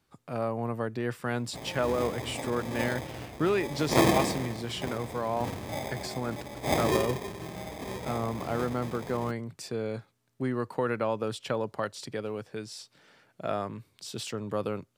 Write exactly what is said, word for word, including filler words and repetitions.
uh, one of our dear friends, cello extraordinaire. Really just an awesome musician overall. Excellent fellow. Um, I remember going to, we recorded all those cello parts together with his um, sister and brother